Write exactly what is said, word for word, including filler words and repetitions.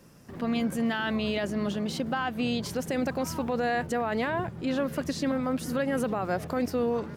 Pomiędzy nami razem możemy się bawić. Dostajemy taką swobodę działania i że faktycznie mamy przyzwolenie na zabawę. W końcu